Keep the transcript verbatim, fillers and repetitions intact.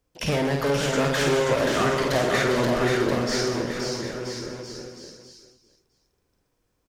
Mechanical, structural, and architectural improvements.